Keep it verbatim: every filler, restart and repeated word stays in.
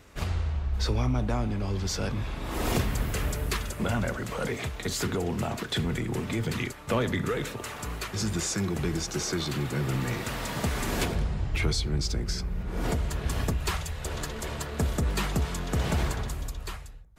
So why am I down then all of a sudden? Not everybody. It's the golden opportunity we're giving you. Don't you be grateful? This is the single biggest decision you've ever made. Trust your instincts.